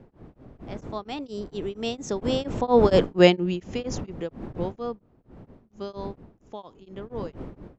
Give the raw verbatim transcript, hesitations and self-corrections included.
As for many, it remains a way forward when we face with the proverbial fork in the road.